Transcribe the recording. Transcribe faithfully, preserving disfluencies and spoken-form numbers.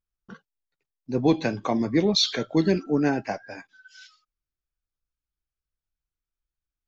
Debuten com a viles que acullen una etapa.